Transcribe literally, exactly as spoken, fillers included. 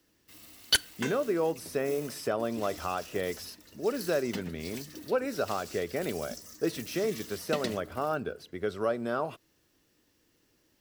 You know the old saying, selling like hotcakes? What does that even mean? What is a hotcake anyway? They should change it to selling like Hondas, because right now...